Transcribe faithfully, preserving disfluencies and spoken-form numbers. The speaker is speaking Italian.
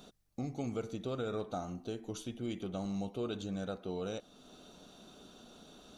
Un convertitore rotante costituito da un motore generatore